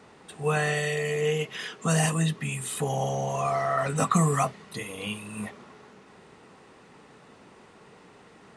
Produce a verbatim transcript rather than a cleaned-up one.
way. Well, that was before the corrupting.